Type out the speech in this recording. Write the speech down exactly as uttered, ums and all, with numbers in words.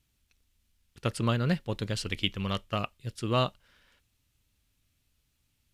ふたつまえのね、ポッドキャストで聞いてもらったやつは、